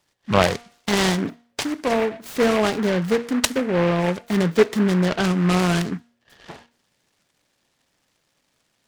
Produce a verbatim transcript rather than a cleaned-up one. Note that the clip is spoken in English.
Right. And people feel like they're a victim to the world and a victim in their own mind.